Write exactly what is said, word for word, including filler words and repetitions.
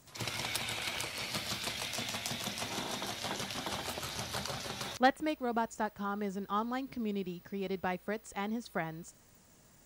Let's Make Robots dot com is an online community created by Fritz and his friends